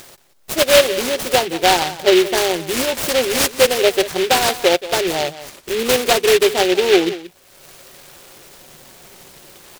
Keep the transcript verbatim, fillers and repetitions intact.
최근 의료기관부가 더 이상 뉴욕시로 유입되는 것을 감당할 수 없다며 이민자들을 대상으로